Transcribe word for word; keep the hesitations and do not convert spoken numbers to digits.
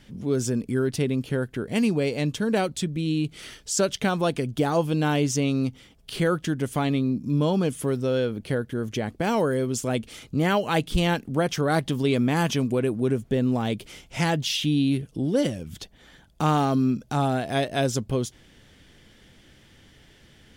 was an irritating character anyway, and turned out to be such kind of like a galvanizing, character-defining moment for the character of Jack Bauer. It was like, now I can't retroactively imagine what it would have been like had she lived, um, uh, as opposed